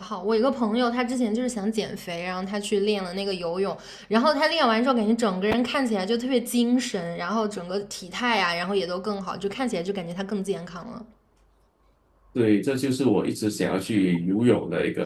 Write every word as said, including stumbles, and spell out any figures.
好，我一个朋友，他之前就是想减肥，然后他去练了那个游泳，然后他练完之后，感觉整个人看起来就特别精神，然后整个体态啊，然后也都更好，就看起来就感觉他更健康了。对，这就是我一直想要去游泳的一个